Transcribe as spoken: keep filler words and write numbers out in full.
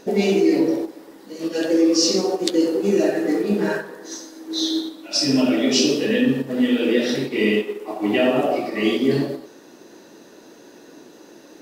medio de la televisión interrumpida que termina. Ha sido maravilloso tener un compañero de viaje que apoyaba, que creía